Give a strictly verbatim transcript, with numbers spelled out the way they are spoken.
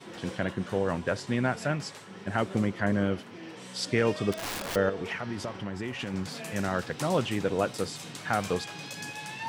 can kind of control our own destiny in that sense? And how can we kind of scale to the where we have these optimizations in our technology that lets us have those